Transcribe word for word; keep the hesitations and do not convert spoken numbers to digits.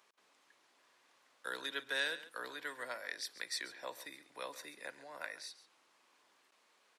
Early to bed, early to rise makes you healthy, wealthy, and wise.